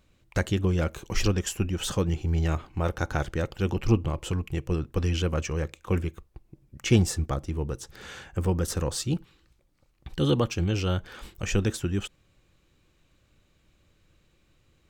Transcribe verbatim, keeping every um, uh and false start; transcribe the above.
takiego jak Ośrodek Studiów Wschodnich imienia Marka Karpia, którego trudno absolutnie podejrzewać o jakikolwiek cień sympatii wobec, wobec Rosji, to zobaczymy, że Ośrodek Studiów